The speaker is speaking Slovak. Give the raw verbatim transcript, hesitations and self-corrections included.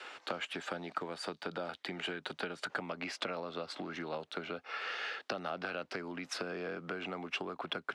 tá Štefánikova sa teda tým, že je to teraz taká magistrála, zaslúžila o to, že tá nádhera tej ulice je bežnému človeku tak